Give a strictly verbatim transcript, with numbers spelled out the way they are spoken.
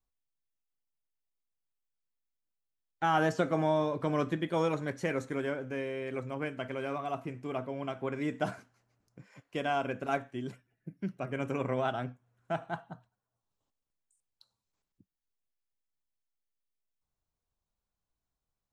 Ah, de eso como, como lo típico de los mecheros que lo lle- de los noventa que lo llevaban a la cintura con una cuerdita que era retráctil para que no te lo robaran.